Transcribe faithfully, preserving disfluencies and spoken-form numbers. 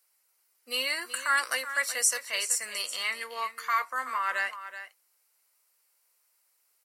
Niu currently participates in the annual Cabramatta